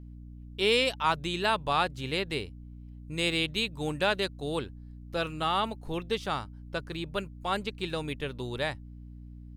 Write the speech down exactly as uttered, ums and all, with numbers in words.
एह् आदिलाबाद जिले दे नेरेडीगोंडा दे कोल तरनाम खुर्द शा तकरीबन पंज किलोमीटर दूर ऐ।